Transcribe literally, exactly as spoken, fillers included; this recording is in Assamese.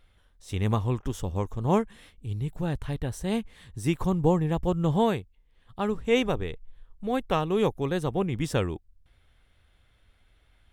চিনেমা হলটো চহৰখনৰ এনেকুৱা এঠাইত আছে যিখন বৰ নিৰাপদ নহয় আৰু সেইবাবে মই তালৈ অকলে যাব নিবিচাৰোঁ